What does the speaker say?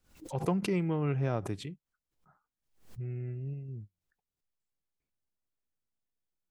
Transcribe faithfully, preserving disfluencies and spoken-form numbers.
어떤 게임을 해야 되지? 음,